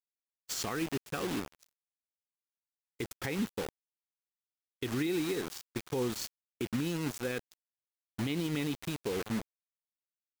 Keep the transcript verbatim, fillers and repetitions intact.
Sorry to tell you, it's painful. It really is, because it means that many, many people who